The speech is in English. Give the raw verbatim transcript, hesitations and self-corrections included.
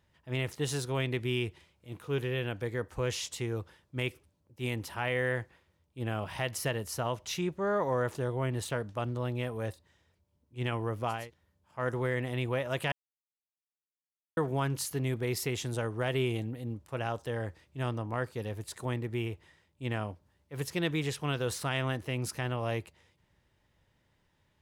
I mean, if this is going to be included in a bigger push to make the entire, you know, headset itself cheaper, or if they're going to start bundling it with, you know, revised hardware in any way. Like, I once the new base stations are ready and, and put out there, you know, in the market, if it's going to be, you know, if it's going to be just one of those silent things, kind of like,